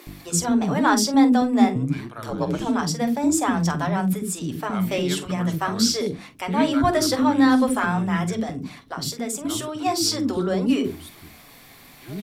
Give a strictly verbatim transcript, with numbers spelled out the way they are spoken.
也希望每位老师们都能透过不同老师的分享，找到让自己放飞舒压的方式。感到疑惑的时候呢，不妨拿这本老师的新书《厌世读论语》。